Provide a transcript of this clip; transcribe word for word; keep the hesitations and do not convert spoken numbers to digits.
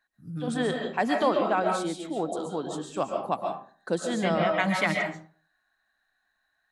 就是还是都有遇到一些挫折或者是状况，可是呢，当下